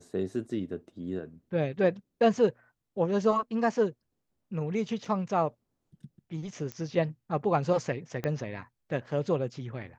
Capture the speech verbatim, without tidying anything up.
谁是自己的敌人。对对，但是我就说应该是努力去创造彼此之间啊，不管说谁谁跟谁啦的合作的机会了。